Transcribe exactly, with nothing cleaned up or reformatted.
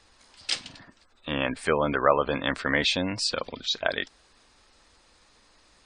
and fill in the relevant information. So we'll just add a